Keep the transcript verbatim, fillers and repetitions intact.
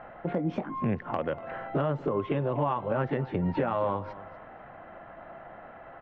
分享。嗯，好的。那首先的话，我要先请教